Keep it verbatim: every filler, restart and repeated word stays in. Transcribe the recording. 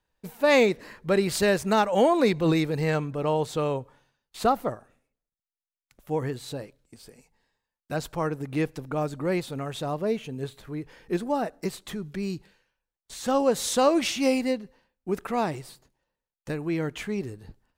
faith, but he says not only believe in him, but also suffer for his sake, you see. That's part of the gift of God's grace and our salvation is, to, is what? It's to be so associated with Christ that we are treated